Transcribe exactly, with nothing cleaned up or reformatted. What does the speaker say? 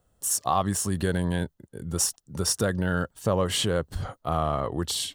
obviously getting it, the, the Stegner Fellowship, uh, which